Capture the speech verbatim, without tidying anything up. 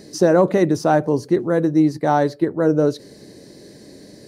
said, okay, disciples, get rid of these guys, get rid of those